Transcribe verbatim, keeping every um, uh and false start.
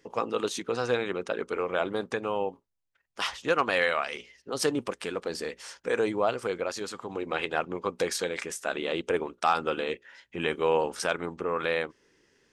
cuando los chicos hacen el inventario, pero realmente no, ah, yo no me veo ahí. No sé ni por qué lo pensé, pero igual fue gracioso como imaginarme un contexto en el que estaría ahí preguntándole y luego usarme un problema.